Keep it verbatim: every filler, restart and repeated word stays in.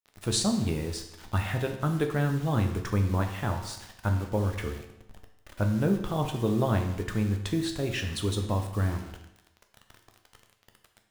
For some years, I had an underground line between my house and laboratory, and no part of the line between the two stations was above ground.